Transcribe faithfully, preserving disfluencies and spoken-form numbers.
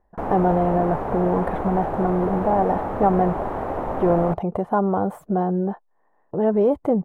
Emanuel eller hon, kanske man äter någon middag eller ja men gör någonting tillsammans. Men jag vet inte,